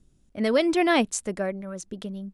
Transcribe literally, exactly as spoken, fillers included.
In the winter nights, the gardener was beginning,